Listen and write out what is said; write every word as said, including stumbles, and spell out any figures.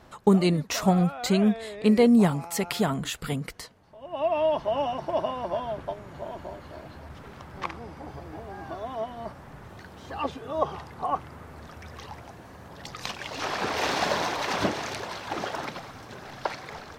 und in Chongqing in den Yangtze-Kiang springt.